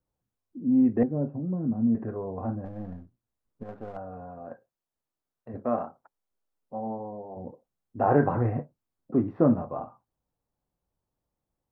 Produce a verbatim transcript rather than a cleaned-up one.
이 내가 정말 마음에 들어하는 여자애가 어 나를 마음에 해 또 있었나 봐.